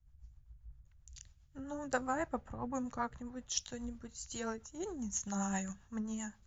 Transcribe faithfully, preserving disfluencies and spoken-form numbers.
ну давай попробуем как нибудь что нибудь сделать я не знаю мне